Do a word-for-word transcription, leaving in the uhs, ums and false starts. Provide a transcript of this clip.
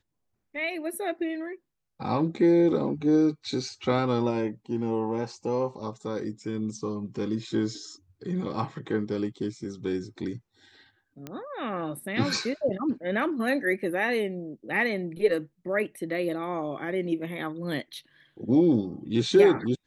Hey, what's up, Henry? I'm good. I'm good. Just trying to like, you know, rest off after eating some delicious, you know, African delicacies, basically. Oh, sounds good. I'm, and I'm hungry because I didn't I didn't get a break today at all. I didn't even have lunch. Ooh, you should. Yeah. You